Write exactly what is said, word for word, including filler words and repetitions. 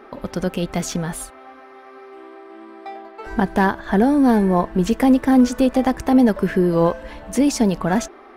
をお届けいたします。また、ハロン湾を身近に感じていただくための工夫を随所に凝らして